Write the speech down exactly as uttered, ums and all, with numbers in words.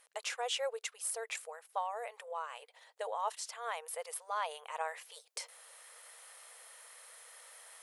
a treasure which we search for far and wide, though oft times it is lying at our feet.